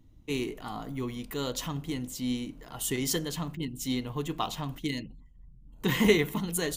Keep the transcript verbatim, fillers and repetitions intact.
会啊、呃有一个唱片机啊、随身的唱片机，然后就把唱片对放在